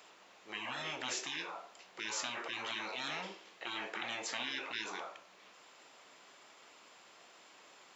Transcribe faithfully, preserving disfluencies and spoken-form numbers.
Voyons Bastille, passing Penjing Inn and Peninsula Plaza.